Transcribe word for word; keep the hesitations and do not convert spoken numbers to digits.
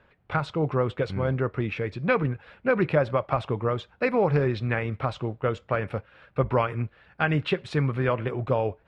Pascal Gross gets mm. more underappreciated. Nobody nobody cares about Pascal Gross. They've all heard his name, Pascal Gross playing for, for Brighton, and he chips in with the odd little goal.